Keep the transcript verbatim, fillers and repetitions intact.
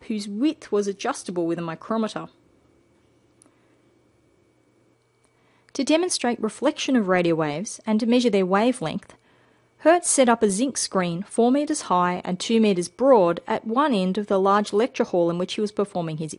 whose width was adjustable with a micrometer. To demonstrate reflection of radio waves and to measure their wavelength, Hertz set up a zinc screen four metres high and two metres broad at one end of the large lecture hall in which he was performing his